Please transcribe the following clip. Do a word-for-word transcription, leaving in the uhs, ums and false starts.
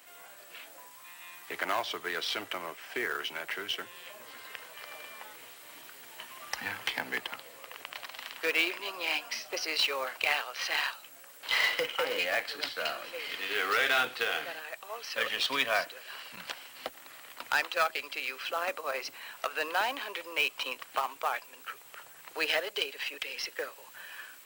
It can also be a symptom of fear, isn't that true, sir? Yeah, it can be, Tom. Good evening, Yanks. This is your gal, Sal. Hey, Axel Sal. Yeah, right on time. There's your sweetheart. I'm talking to you flyboys of the nine hundred eighteenth Bombardment Group. We had a date a few days ago.